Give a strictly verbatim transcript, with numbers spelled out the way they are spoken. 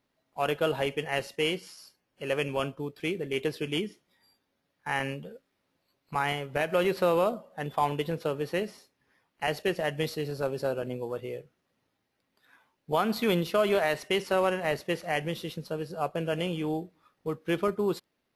Oracle hyphen Essbase eleven one two three, the latest release, and my WebLogic server and foundation services, Essbase administration service are running over here. Once you ensure your Essbase server and Essbase administration service is up and running, you would prefer to